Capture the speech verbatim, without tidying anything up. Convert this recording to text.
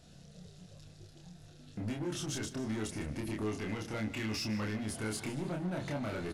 Diversos estudios científicos demuestran que los submarinistas que llevan una cámara de